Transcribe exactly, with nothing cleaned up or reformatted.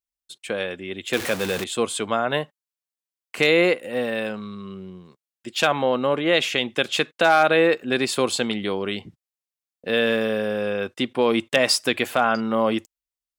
cioè di ricerca delle risorse umane, che ehm, diciamo non riesce a intercettare le risorse migliori, eh, tipo i test che fanno, i